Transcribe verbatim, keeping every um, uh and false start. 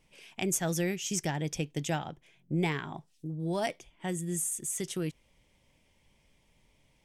and tells her she's got to take the job. Now, what has this situation